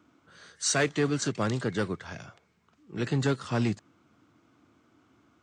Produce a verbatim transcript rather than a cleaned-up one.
Side table से पानी का जग उठाया, लेकिन जग खाली था।